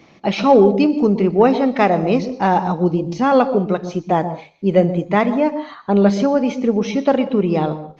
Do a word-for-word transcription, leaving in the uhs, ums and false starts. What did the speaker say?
Això últim contribueix encara més a aguditzar la complexitat identitària en la seva distribució territorial.